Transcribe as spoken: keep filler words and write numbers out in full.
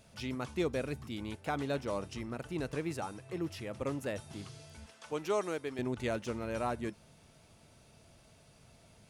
Matteo Berrettini, Camila Giorgi, Martina Trevisan e Lucia Bronzetti. Buongiorno e benvenuti al giornale radio